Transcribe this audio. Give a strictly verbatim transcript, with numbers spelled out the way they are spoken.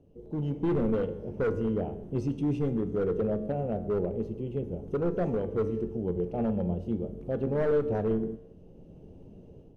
ကူညီပေးတဲ့အဖွဲ့အစည်းက institution ကိုပြောတယ်ကျွန်တော်ခဏခဏပြောပါ institution ဆိုတာကျွန်တော်တတ်မလို့အဖွဲ့အစည်းတစ်ခုပဲပဲတောင်းတော့မှမရှိပါဘူး။အဲကျွန်တော်လည်းဒါတွေ